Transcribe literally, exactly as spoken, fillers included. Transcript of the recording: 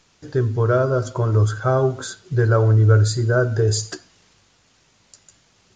Temporadas con los Hawks de la Universidad de St.